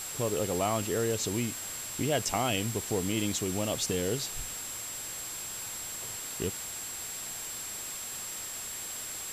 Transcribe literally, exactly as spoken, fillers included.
club, like a lounge area. So we we had time before meetings, so we went upstairs. Yep.